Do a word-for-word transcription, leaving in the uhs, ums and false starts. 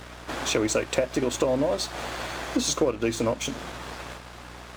shall we say, tactical style knives, this is quite a decent option.